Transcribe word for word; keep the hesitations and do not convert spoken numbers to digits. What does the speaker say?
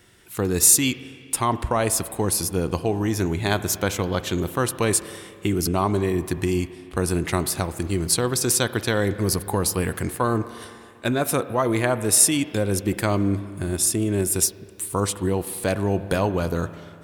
For the seat, Tom Price, of course, is the, the whole reason we have the special election in the first place. He was nominated to be President Trump's Health and Human Services Secretary and was, of course, later confirmed. And that's why we have this seat that has become uh, seen as this first real federal bellwether